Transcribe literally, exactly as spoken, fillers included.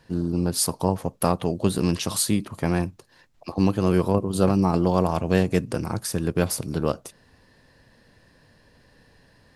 من الثقافة بتاعته وجزء من شخصيته كمان. هما كانوا بيغاروا زمان مع اللغة العربية جدا عكس اللي بيحصل دلوقتي.